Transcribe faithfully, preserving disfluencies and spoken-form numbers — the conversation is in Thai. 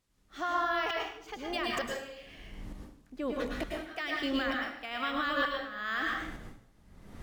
เฮ้ยฉันอยากจะอยู่กับการกินหมาแกมากๆเลยนะ